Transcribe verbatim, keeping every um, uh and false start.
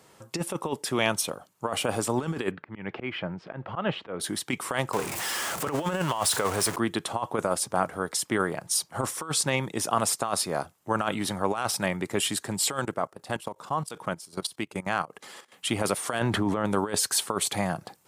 difficult to answer. Russia has limited communications and punished those who speak frankly. But a woman in Moscow has agreed to talk with us about her experience. Her first name is Anastasia. We're not using her last name because she's concerned about potential consequences of speaking out. She has a friend who learned the risks firsthand.